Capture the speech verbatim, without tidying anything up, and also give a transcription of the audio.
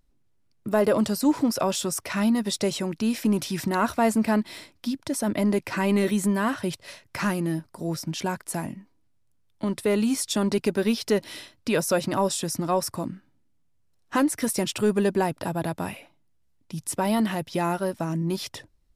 Weil der Untersuchungsausschuss keine Bestechung definitiv nachweisen kann, gibt es am Ende keine Riesennachricht, keine großen Schlagzeilen. Und wer liest schon dicke Berichte, die aus solchen Ausschüssen rauskommen? Hans-Christian Ströbele bleibt aber dabei. Die zweieinhalb Jahre waren nicht